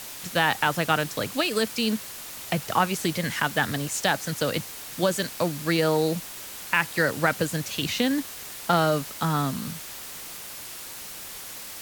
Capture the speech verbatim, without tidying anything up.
that as I got into like weightlifting, I obviously didn't have that many steps. And so it wasn't a real accurate representation of, um,